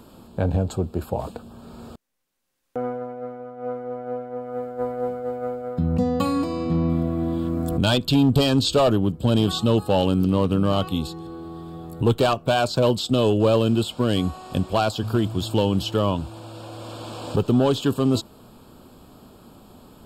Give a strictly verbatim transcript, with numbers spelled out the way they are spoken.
and hence would be fought. nineteen ten started with plenty of snowfall in the northern Rockies. Lookout Pass held snow well into spring, and Placer Creek was flowing strong. But the moisture from the